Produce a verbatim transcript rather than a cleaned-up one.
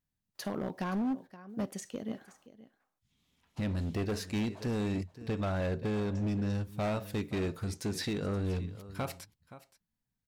tolv år gammel, hvad der sker der? Jamen det der skete, det var, at min far fik konstateret kræft.